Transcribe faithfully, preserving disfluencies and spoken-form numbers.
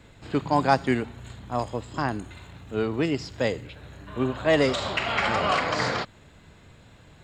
to congratulate our friend uh, Willis Page, who really...